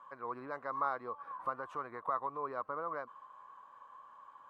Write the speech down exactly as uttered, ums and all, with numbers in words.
Lo voglio dire anche a Mario Fantaccione che è qua con noi a Pavenogram.